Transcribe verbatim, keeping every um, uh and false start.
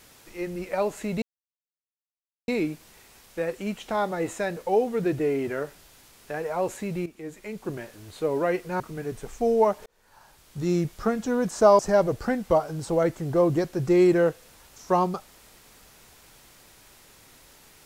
in the L C D that each time I send over the data, that L C D is incrementing. So right now incremented to four. The printer itself has a print button so I can go get the data from